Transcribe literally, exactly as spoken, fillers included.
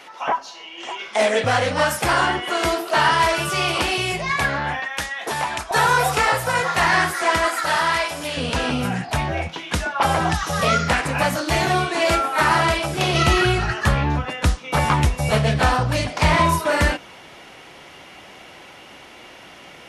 Everybody was kung fu fighting. Those cats went fast as lightning. In fact, it was a little bit frightening, but they thought with expert.